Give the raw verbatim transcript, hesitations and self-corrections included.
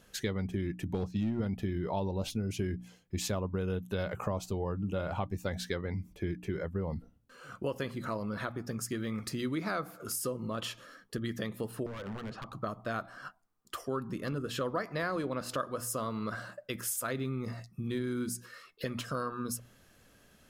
Thanksgiving to, to both you and to all the listeners who, who celebrated uh, across the world. Uh, happy Thanksgiving to, to everyone. Well, thank you, Colm, and happy Thanksgiving to you. We have so much to be thankful for, and we're going to talk about that toward the end of the show. Right now, we want to start with some exciting news in terms